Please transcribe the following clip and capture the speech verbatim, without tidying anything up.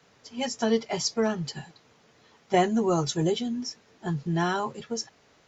He had studied Esperanto, then the world's religions, and now it was